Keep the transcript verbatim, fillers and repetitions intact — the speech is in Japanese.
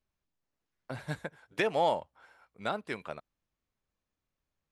でも、なんていうんかな。